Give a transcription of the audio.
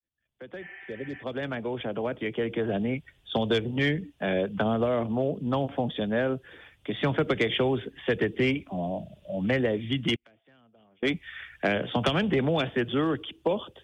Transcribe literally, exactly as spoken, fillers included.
Peut-être qu'il y avait des problèmes à gauche, à droite il y a quelques années, sont devenus, euh, dans leurs mots, non fonctionnels, que si on ne fait pas quelque chose cet été, on, on met la vie des patients en danger. Euh, ce sont quand même des mots assez durs qui portent